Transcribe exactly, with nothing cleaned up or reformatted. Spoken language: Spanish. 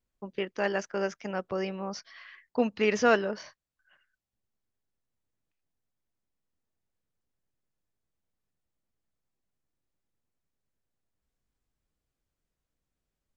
cumplir todas las cosas que no pudimos cumplir solos.